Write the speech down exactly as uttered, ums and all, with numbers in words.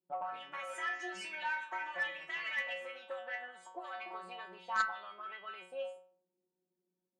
Il passaggio sull'alta moralità era riferito a Berlusconi, così lo diciamo all'onorevole Sisto.